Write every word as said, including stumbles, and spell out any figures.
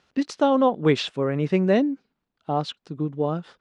Didst thou not wish for anything then? asked the good wife.